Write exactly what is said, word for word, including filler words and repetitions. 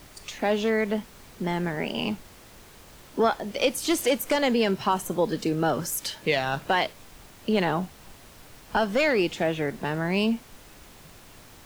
Treasured memory. Well, it's just, it's going to be impossible to do most. Yeah. But, you know, a very treasured memory.